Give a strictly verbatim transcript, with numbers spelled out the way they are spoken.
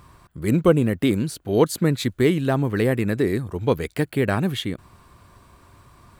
Win பண்ணின team ஸ்போர்ட்ஸ்மேன்ஷிப்பே இல்லாம விளையாடினது ரொம்ப வெக்கக்கேடான விஷயம்.